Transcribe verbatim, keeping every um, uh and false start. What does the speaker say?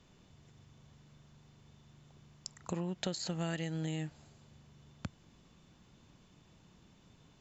круто сваренные